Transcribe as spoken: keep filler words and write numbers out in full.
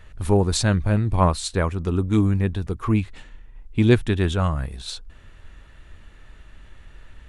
Before the sampan passed out of the lagoon into the creek, he lifted his eyes.